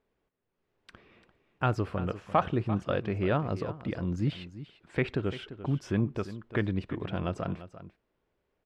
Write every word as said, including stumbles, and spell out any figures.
Also von der fachlichen Seite her, also ob die an sich fechterisch gut sind, das könnt ihr nicht beurteilen als Anfänger.